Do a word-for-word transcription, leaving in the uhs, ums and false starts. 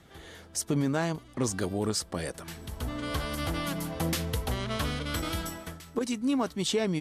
Вспоминаем разговоры с поэтом. В эти дни мы отмечаем